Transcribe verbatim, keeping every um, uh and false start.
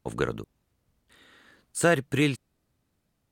в городу. Царь Прель